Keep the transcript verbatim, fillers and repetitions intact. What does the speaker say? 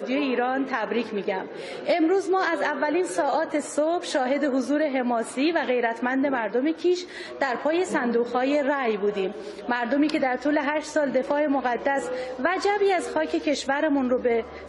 ایران تبریک میگم. امروز ما از اولین ساعات صبح شاهد حضور حماسی و غیرتمند مردم کیش در پای صندوق‌های رأی بودیم. مردمی که در طول هشت سال دفاع مقدس وجبی از خاک کشورمون رو به